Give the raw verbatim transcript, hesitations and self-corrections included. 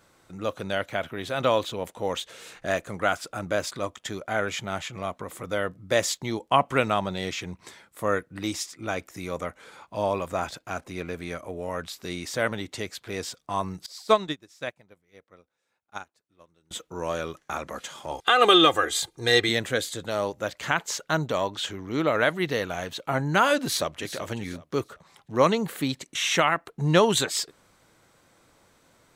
look in their categories. And also, of course, uh, congrats and best luck to Irish National Opera for their Best New Opera nomination for Least Like the Other. All of that at the Olivia Awards. The ceremony takes place on Sunday the second of April at London's Royal Albert Hall. Animal lovers may be interested to know that cats and dogs who rule our everyday lives are now the subject of a new book, Running Feet, Sharp Noses.